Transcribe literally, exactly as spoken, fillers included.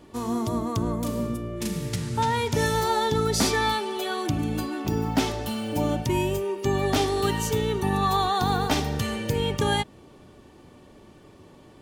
爱的路上有你，我并不寂寞。你对